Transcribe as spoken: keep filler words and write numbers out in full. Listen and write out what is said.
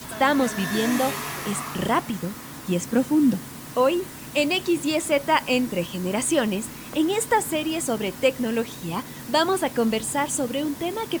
estamos viviendo es rápido y es profundo. Hoy, en X Y Z Entre Generaciones, en esta serie sobre tecnología, vamos a conversar sobre un tema que